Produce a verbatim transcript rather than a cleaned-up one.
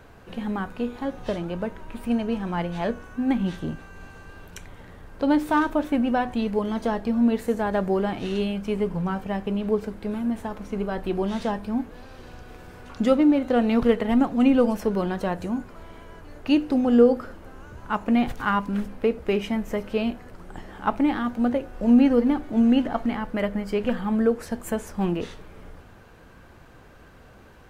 कि हम आपकी हेल्प करेंगे, बट किसी ने भी हमारी हेल्प नहीं की। तो मैं साफ़ और सीधी बात ये बोलना चाहती हूँ, मेरे से ज़्यादा बोला ये चीज़ें घुमा फिरा के नहीं बोल सकती हूँ मैं मैं साफ़ और सीधी बात ये बोलना चाहती हूँ, जो भी मेरी तरह न्यू क्रिएटर है मैं उन्हीं लोगों से बोलना चाहती हूँ कि तुम लोग अपने आप पे पेशेंस रखें, अपने आप मतलब उम्मीद होती है ना, उम्मीद अपने आप में रखनी चाहिए कि हम लोग सक्सेस होंगे।